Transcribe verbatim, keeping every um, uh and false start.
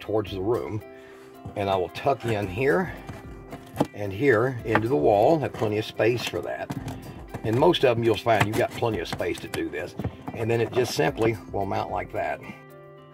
towards the room. And I will tuck in here and here into the wall. Have plenty of space for that. And most of them you'll find you've got plenty of space to do this. And then it just simply will mount like that.